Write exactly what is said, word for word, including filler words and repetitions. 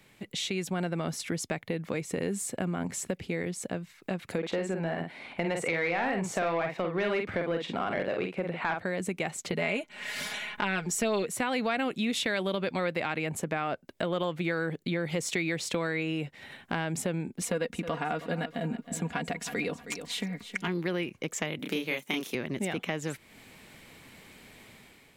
She's one of the most respected voices amongst the peers of, of coaches in the in this area. And so I feel really privileged and honored that we could have her as a guest today. Um, so Sally, why don't you share a little bit more with the audience about a little of your your history, your story, um, some so that people have an, an, some context for you. Sure. I'm really excited to be here. Thank you. And it's yeah. because of